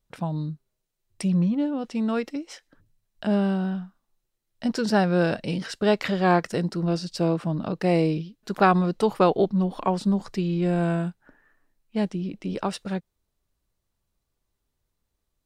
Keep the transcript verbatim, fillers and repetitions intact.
van timide, wat hij nooit is. Uh, en toen zijn we in gesprek geraakt en toen was het zo van oké, okay, toen kwamen we toch wel op nog alsnog die, uh, ja, die, die afspraak.